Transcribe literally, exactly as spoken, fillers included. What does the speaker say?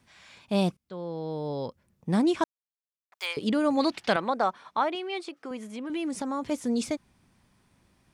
えっと、何はっていろいろ戻ってたら、まだアイリーミュージック with ジムビームサマーフェスにせん